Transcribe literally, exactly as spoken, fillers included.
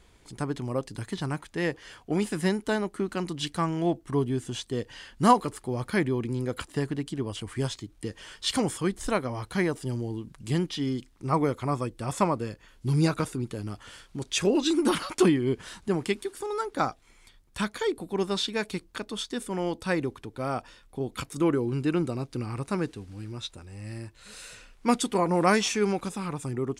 食べてもらうってだけじゃなくて、お店全体の空間と時間をプロデュースして、なおかつこう若い料理人が活躍できる場所を増やしていって、しかもそいつらが若いやつに思う現地名古屋金沢行って朝まで飲み明かすみたいな、もう超人だなという。でも結局そのなんか高い志が結果としてその体力とかこう活動量を生んでるんだなっていうのは改めて思いましたね。まあちょっとあの来週も笠原さんいろいろ